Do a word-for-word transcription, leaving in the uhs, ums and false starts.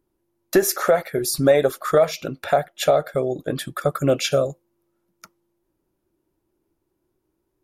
This cracker is made of crushed and packed charcoal into coconut shell.